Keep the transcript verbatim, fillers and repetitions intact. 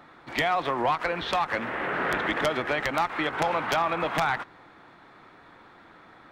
Gals are rocking and socking. It's because if they can knock the opponent down in the pack.